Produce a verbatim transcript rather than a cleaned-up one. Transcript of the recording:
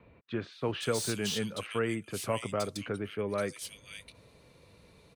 just so sheltered and and afraid to talk about it because they feel like